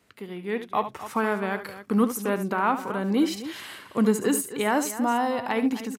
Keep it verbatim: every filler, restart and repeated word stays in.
geregelt, ob Feuerwerk benutzt werden darf oder nicht. Und es ist erstmal eigentlich das